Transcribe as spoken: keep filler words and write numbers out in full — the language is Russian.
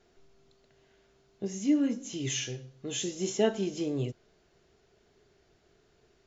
сделай тише на шестьдесят единиц